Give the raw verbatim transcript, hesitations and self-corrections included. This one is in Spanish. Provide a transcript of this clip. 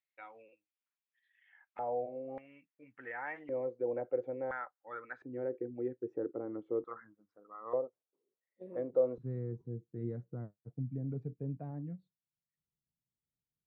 a un, a un cumpleaños de una persona o de una señora que es muy especial para nosotros en San Salvador. Uh-huh. Entonces, este, ella está cumpliendo setenta años